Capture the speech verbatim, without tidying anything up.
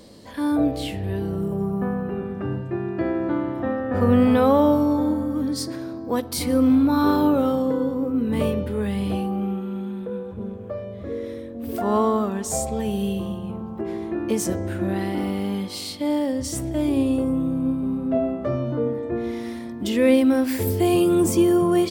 come true. Who knows what tomorrow may bring? For sleep is a precious thing. Dream of things you wish